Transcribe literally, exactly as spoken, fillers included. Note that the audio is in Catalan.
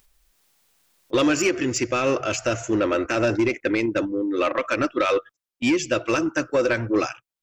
La masia principal està fonamentada directament damunt la roca natural i és de planta quadrangular.